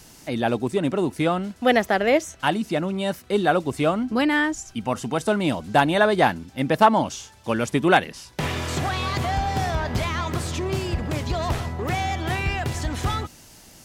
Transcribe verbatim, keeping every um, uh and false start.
En la locución y producción... Buenas tardes. Alicia Núñez en la locución... Buenas. Y por supuesto el mío, Daniel Avellán. Empezamos con los titulares.